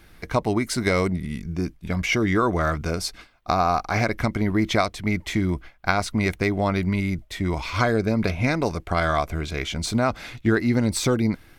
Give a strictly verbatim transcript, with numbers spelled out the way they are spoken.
A couple of weeks ago, I'm sure you're aware of this, uh, I had a company reach out to me to ask me if they wanted me to hire them to handle the prior authorization. So now you're even inserting